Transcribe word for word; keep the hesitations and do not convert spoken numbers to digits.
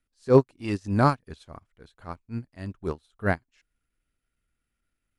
Silk is not as soft as cotton and will scratch.